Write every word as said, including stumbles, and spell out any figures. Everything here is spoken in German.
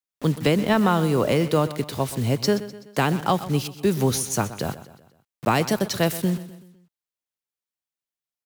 und wenn er Mario L. dort getroffen hätte, dann auch nicht bewusst, sagt er. Weitere Treffen